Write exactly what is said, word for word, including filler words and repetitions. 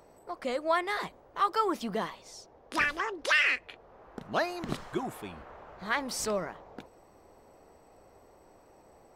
Okay, why not? I'll go with you guys. Name's Goofy. I'm Sora.